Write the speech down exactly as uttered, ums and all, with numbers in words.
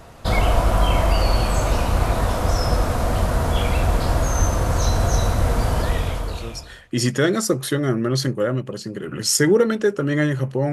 Y si te dan esa opción, al menos en Corea, me parece increíble. Seguramente también hay en Japón